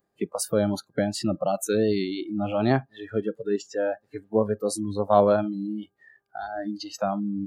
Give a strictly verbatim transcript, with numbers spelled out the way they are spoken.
po swojemu, skupiając się na pracy i, i na żonie. Jeżeli chodzi o podejście, jakie w głowie to zluzowałem i, i gdzieś tam